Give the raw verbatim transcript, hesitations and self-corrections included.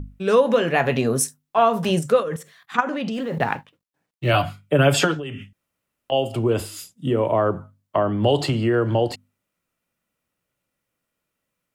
global revenues of these goods. How do we deal with that? Yeah. And I've certainly involved with, you know, our, our multi-year, multi